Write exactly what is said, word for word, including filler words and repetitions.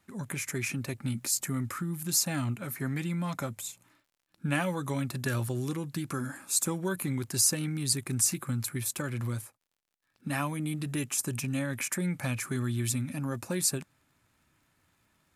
orchestration techniques to improve the sound of your MIDI mockups. Now we're going to delve a little deeper, still working with the same music and sequence we've started with. Now we need to ditch the generic string patch we were using and replace it